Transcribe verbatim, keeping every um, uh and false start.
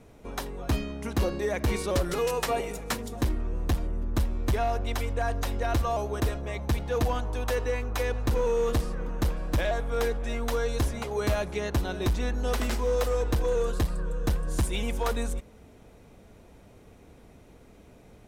Truth or dare, I kiss all over you. Girl, give me that ginger love where they make me the one to the then get post. Everything where you see where I get, now legit no be borrow post. See for this